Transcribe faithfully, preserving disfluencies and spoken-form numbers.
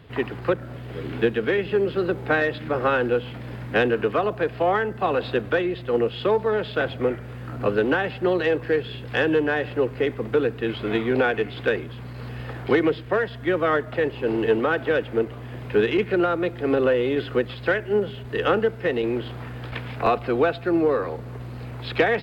To put the divisions of the past behind us and to develop a foreign policy based on a sober assessment of the national interests and the national capabilities of the United States. We must first give our attention, in my judgment, to the economic malaise which threatens the underpinnings of the Western world. Scarce